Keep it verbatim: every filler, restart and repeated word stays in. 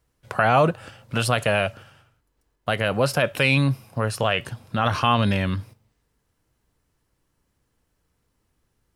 proud. But there's like a, like a, what's that thing where it's like not a homonym.